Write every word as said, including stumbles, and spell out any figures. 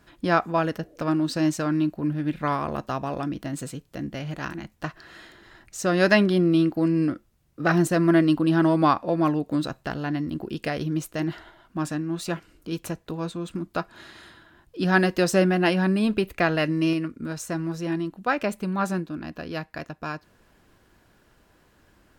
Ja valitettavan usein se on niin kuin hyvin raalla tavalla, miten se sitten tehdään, että se on jotenkin niin kuin vähän semmoinen niin kuin ihan oma, oma lukunsa tällainen niin kuin ikäihmisten masennus ja itsetuhoisuus, mutta ihan, että jos ei mennä ihan niin pitkälle, niin myös semmoisia niin kuin vaikeasti masentuneita iäkkäitä päät.